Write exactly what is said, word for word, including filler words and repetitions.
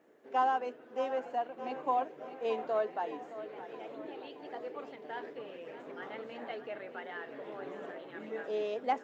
cada vez debe ser mejor en todo el país. ¿La línea eléctrica qué porcentaje semanalmente hay que reparar? ¿Cómo es esa dinámica? Eh, las